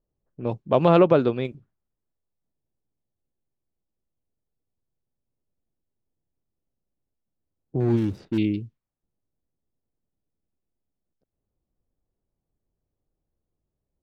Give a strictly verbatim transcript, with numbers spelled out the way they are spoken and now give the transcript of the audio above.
No, vamos a dejarlo para el domingo. Uy, sí.